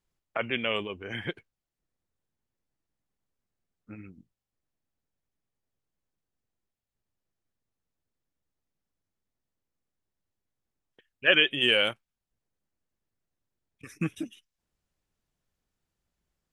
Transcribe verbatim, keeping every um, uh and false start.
I do know a little bit. Mm. That is, yeah.